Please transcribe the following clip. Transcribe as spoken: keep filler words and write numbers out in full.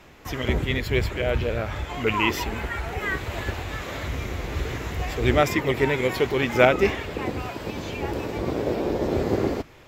I malecchini sulle spiagge era bellissimo. Sono rimasti qualche negozio autorizzati.